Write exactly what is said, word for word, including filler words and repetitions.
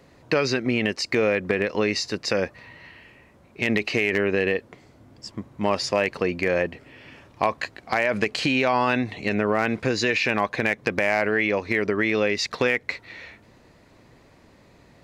Doesn't mean it's good, but at least it's a indicator that it's most likely good. I'll, I have the key on in the run position. I'll connect the battery. You'll hear the relays click.